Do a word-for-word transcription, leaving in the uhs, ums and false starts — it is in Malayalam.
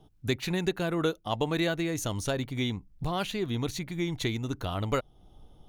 ദക്ഷിണേന്ത്യക്കാരോട് അപമര്യാദയായി സംസാരിക്കുകയും ഭാഷയെ വിമർശിക്കുകയും ചെയ്യുന്നത് കാണുമ്പഴാ